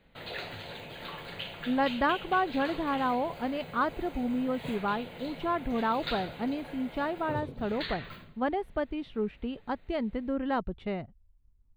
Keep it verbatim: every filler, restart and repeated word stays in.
લદ્દાખમાં જળધારાઓ અને આર્દ્રભૂમિઓ સિવાય ઊંચા ઢોળાવ પર અને સિંચાઈવાળા સ્થળો પર વનસ્પતિ સૃષ્ટિ અત્યંત દુર્લભ છે.